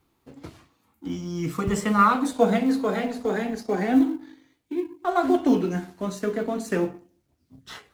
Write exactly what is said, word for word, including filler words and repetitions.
E foi descendo a água, escorrendo, escorrendo, escorrendo, escorrendo. E alagou tudo, né? Aconteceu o que aconteceu.